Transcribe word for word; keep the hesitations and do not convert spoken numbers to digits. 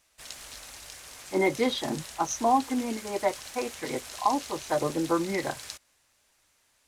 In addition, a small community of expatriates also settled in Bermuda.